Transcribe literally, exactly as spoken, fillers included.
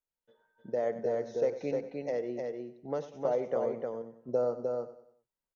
that the second Harry must fight on the